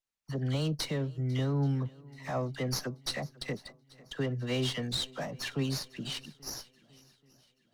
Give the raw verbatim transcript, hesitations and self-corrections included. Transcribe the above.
The native Noom have been subjected to invasions by three species.